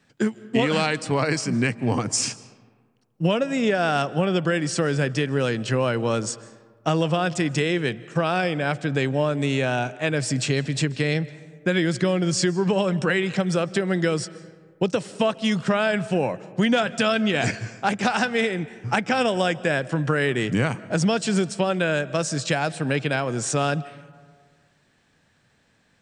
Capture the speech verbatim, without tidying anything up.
Eli twice and Nick once. One of the uh, one of the Brady stories I did really enjoy was uh, Levante David crying after they won the uh, N F C Championship game. That he was going to the Super Bowl, and Brady comes up to him and goes, "What the fuck are you crying for? We not done yet." I, I mean, I kind of like that from Brady. Yeah. As much as it's fun to bust his chops for making out with his son,